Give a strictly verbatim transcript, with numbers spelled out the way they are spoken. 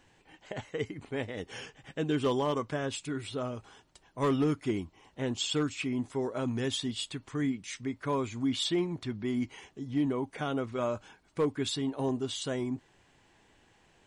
Amen. And there's a lot of pastors uh are looking and searching for a message to preach because we seem to be, you know, kind of uh focusing on the same